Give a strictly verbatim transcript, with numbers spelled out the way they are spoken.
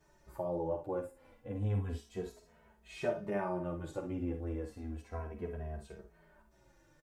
follow up with, and he was just shut down almost immediately as he was trying to give an answer.